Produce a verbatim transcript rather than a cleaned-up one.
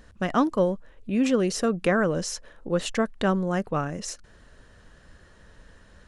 My uncle, usually so garrulous, was struck dumb likewise.